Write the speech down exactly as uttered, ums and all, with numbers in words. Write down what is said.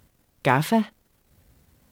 Kaffe.